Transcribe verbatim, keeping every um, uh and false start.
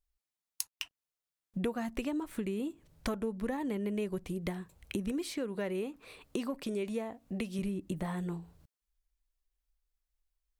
Ndugatige maburi tondu mbura nene nĩ gũtinda. Ithimi cia ũrugarĩ igũkinyeria digrii ithano.